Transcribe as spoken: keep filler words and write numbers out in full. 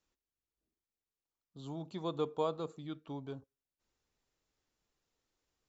звуки водопадов в ютубе